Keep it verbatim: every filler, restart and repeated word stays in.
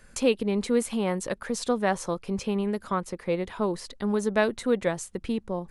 taken into his hands a crystal vessel containing the consecrated host, and was about to address the people.